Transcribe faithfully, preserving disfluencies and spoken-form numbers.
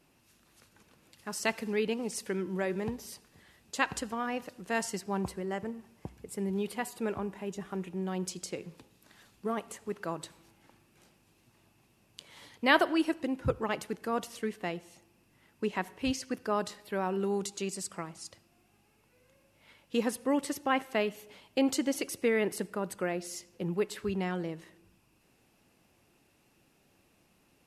Our second reading is from Romans, chapter five, verses one to eleven. It's in the New Testament on page one hundred ninety-two. Right with God. Now that we have been put right with God through faith, we have peace with God through our Lord Jesus Christ. He has brought us by faith into this experience of God's grace in which we now live.